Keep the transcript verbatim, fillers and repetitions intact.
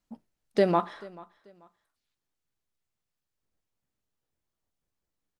对吗？